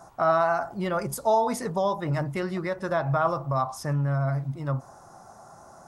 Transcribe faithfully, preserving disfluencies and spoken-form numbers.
uh, you know, it's always evolving until you get to that ballot box and, uh, you know,